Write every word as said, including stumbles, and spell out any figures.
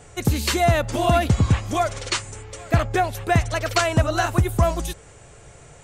It's just yeah, boy. Work. Gotta bounce back like if I ain't never left. Where you from? What you